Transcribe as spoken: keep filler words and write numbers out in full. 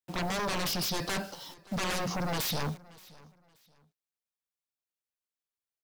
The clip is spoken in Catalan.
de la societat de la informació.